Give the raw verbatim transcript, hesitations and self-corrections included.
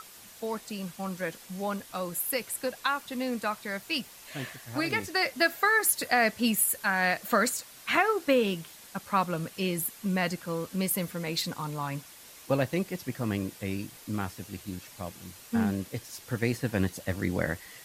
fourteen hundred, one oh six. Good afternoon, Doctor Afif. Thank you for having We'll get me. to the, the first uh, piece uh, first. How big a problem is medical misinformation online? Well, I think it's becoming a massively huge problem, mm. and it's pervasive and it's everywhere.